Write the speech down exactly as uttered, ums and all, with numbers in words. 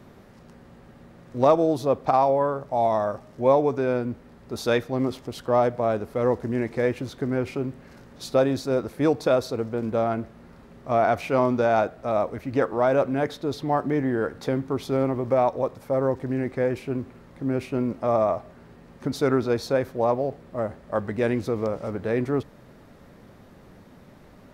levels of power are well within the safe limits prescribed by the Federal Communications Commission. Studies, that, the field tests that have been done uh, have shown that uh, if you get right up next to a smart meter, you're at ten percent of about what the Federal Communication Commission uh, considers a safe level, or, or beginnings of a, of a dangerous.